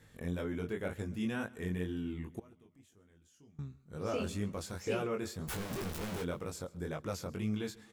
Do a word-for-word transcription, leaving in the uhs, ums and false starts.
en la Biblioteca Argentina, en el cuarto piso, en el Zoom, ¿verdad? Sí. Allí en Pasaje sí. Álvarez, enfrente, enfrente de la plaza, de la Plaza Pringles,